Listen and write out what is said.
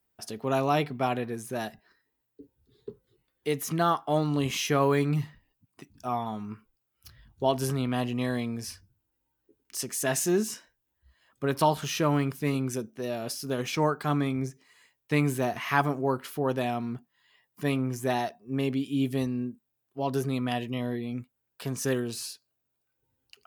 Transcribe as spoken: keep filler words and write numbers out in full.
What I like about it is that it's not only showing um, Walt Disney Imagineering's successes, but it's also showing things that the, so their shortcomings, things that haven't worked for them, things that maybe even Walt Disney Imagineering considers